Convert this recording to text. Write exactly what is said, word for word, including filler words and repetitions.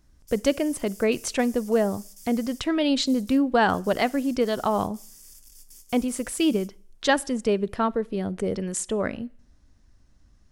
But Dickens had great strength of will and a determination to do well whatever he did at all. And he succeeded, just as David Copperfield did in the story.